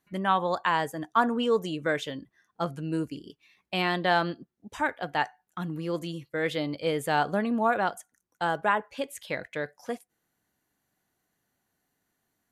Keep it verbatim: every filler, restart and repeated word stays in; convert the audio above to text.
the novel as an unwieldy version of the movie. And um, part of that unwieldy version is uh, learning more about uh, Brad Pitt's character, Cliff